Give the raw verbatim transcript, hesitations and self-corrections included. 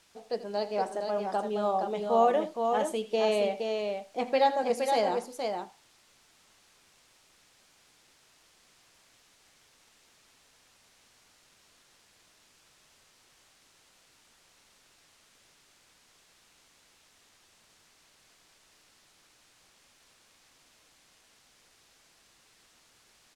pretender que va a ser para un cambio mejor, así que esperando que suceda.